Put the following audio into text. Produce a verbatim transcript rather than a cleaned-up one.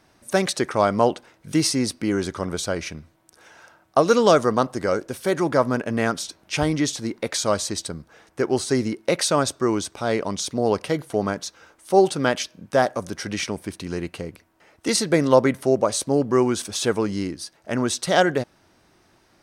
Thanks to Cryer Malt, this is Beer is a Conversation. A little over a month ago, the federal government announced changes to the excise system that will see the excise brewers pay on smaller keg formats fall to match that of the traditional fifty litre keg. This had been lobbied for by small brewers for several years and was touted to